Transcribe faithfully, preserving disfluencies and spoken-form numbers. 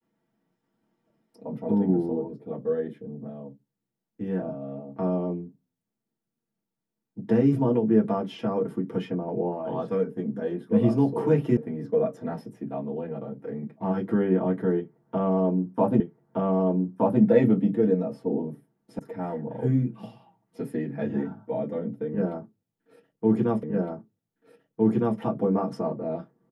I'm trying to think of some of his Oh, collaborations now. yeah. Uh, Um, Dave might not be a bad shout if we push him out I wide, don't think Dave's but got he's that not sort of. quick. I think he's got that tenacity down the wing. I don't think. I agree. I agree. Um, But I think, um, but I think Dave would be good in that sort of cam role who? to feed Heady. Yeah, But I don't think. yeah. Or we can have, think yeah. Or we can have Platboy Max out there.